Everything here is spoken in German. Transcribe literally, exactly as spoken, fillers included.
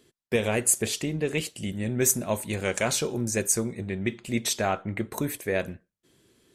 Bereits bestehende Richtlinien müssen auf ihre rasche Umsetzung in den Mitgliedstaaten geprüft werden.